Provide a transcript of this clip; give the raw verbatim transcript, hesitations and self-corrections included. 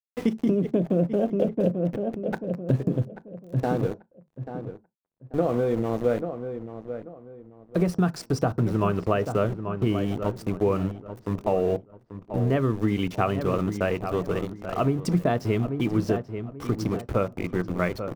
kind of, kind of. Not a million miles away. Not a million miles away. Not a million miles away. I guess Max Verstappen's the mind of the place, though. He obviously won from pole. Never really challenged other Mercedes, was he? I mean, to be fair to him, it was a pretty much perfectly driven race.